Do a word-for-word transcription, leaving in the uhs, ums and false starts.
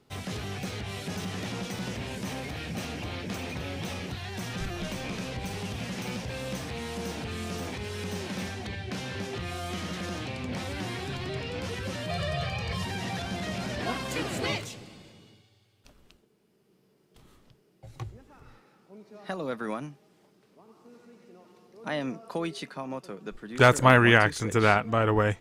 Hello everyone. I am Koichi Kawamoto, the producer. That's my reaction to that, by the way.